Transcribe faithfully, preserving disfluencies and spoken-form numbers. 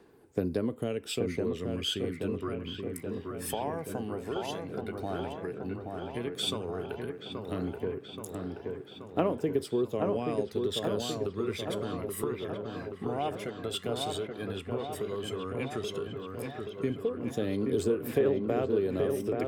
than democratic socialism received in Britain. Far from reversing the decline of Britain, it accelerated it. Unquote. I don't think it's worth our while to discuss the British experiment further. Moravchik discusses it in his book for those who are interested. The important thing is that it failed badly enough that the